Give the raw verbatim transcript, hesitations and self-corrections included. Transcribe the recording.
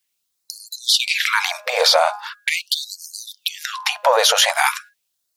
Seguir la limpieza, hay todo tipo de suciedad.